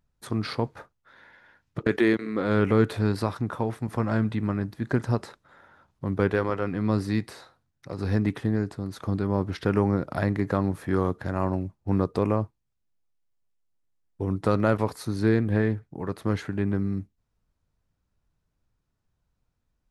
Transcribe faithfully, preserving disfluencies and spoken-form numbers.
so ein Shop, bei dem äh, Leute Sachen kaufen von einem, die man entwickelt hat und bei der man dann immer sieht, also Handy klingelt und es kommt immer Bestellungen eingegangen für, keine Ahnung, hundert Dollar. Und dann einfach zu sehen, hey, oder zum Beispiel in einem,